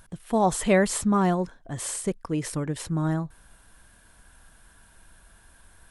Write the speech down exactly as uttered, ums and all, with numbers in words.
The false hair smiled, a sickly sort of smile.